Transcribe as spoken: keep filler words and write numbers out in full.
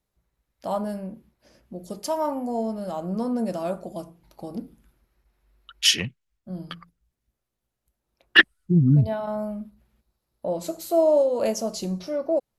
나는 뭐 거창한 거는 안 넣는 게 나을 것 같거든? 그치? 응. 음. 그냥 어, 숙소에서 짐 풀고